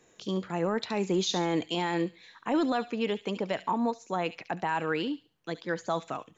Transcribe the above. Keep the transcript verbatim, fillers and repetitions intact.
prioritization. And I would love for you to think of it almost like a battery, like your cell phone.